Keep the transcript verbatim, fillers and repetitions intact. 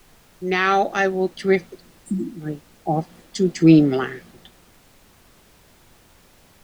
Now I will drift off to dreamland.